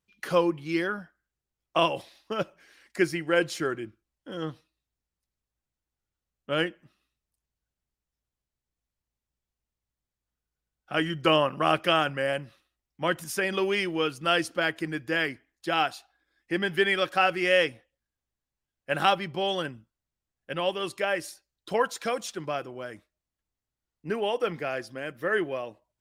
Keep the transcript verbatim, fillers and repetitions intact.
code year? Oh, because he redshirted. Eh. Right? How you doing? Rock on, man. Martin Saint Louis was nice back in the day. Josh, him and Vinny LeCavier and Javi Bolin and all those guys. Torts coached him, by the way. Knew all them guys, man, very well.